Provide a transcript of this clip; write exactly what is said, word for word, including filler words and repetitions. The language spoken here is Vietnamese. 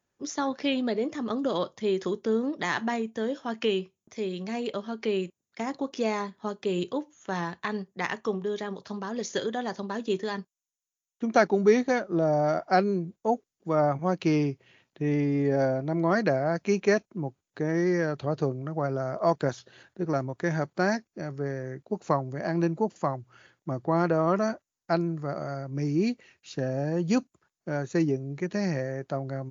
Sau khi mà đến thăm Ấn Độ thì Thủ tướng đã bay tới Hoa Kỳ, thì ngay ở Hoa Kỳ, các quốc gia Hoa Kỳ, Úc và Anh đã cùng đưa ra một thông báo lịch sử, đó là thông báo gì thưa anh? Chúng ta cũng biết á, là Anh, Úc và Hoa Kỳ thì, ờ, năm ngoái đã ký kết một cái, ơ, thỏa thuận nó gọi là AUKUS, tức là một cái hợp tác, à, về quốc phòng, về an ninh quốc phòng, mà qua đó đó, Anh và, à, Mỹ sẽ giúp, ờ, xây dựng cái thế hệ tàu ngầm